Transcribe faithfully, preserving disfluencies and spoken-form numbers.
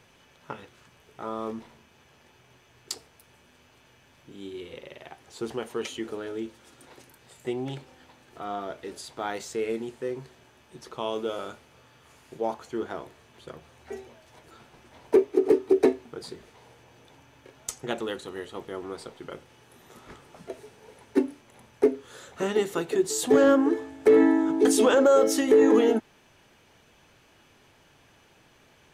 Hi. Um, yeah, so this is my first ukulele thingy. Uh, it's by Say Anything. It's called uh, Walk Through Hell. So, let's see. I got the lyrics over here, so hopefully I won't mess up too bad. And if I could swim, I'd swim out to you in